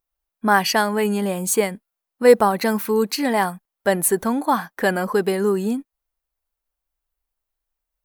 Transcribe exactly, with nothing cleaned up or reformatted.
马上为您连线。为保证服务质量，本次通话可能会被录音。